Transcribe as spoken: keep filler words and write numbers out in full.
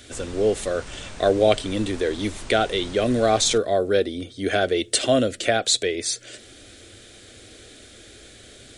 and Wolf are, are walking into there. You've got a young roster already. You have a ton of cap space.